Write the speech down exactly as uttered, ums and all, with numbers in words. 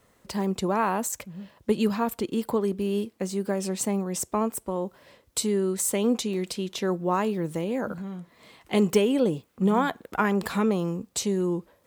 time to ask, mm-hmm. but you have to equally be, as you guys are saying, responsible to saying to your teacher why you're there. Mm-hmm. And daily, not mm-hmm. I'm coming to